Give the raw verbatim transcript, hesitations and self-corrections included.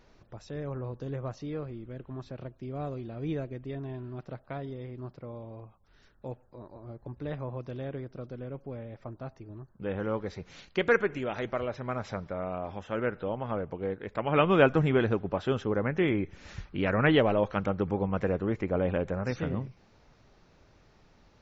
paseos, los hoteles vacíos y ver cómo se ha reactivado y la vida que tienen nuestras calles y nuestros o, o, complejos hoteleros y extrahoteleros, pues fantástico, ¿no? Desde luego que sí. ¿Qué perspectivas hay para la Semana Santa, José Alberto? Vamos a ver, porque estamos hablando de altos niveles de ocupación seguramente y, y Arona lleva la voz cantante un poco en materia turística a la isla de Tenerife, sí. ¿no?